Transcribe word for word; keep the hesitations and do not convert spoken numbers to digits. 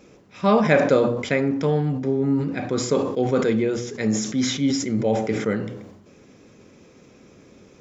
How have the plankton boom episodes over the years and species evolved differently?